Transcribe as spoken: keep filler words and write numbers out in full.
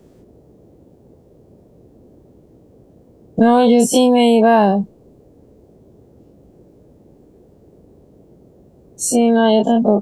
No, yo sí me iba. Sí, no, yo tampoco.